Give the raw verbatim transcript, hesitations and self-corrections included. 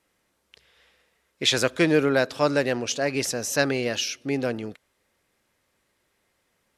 És ez a könyörület hadd legyen most egészen személyes mindannyiunk.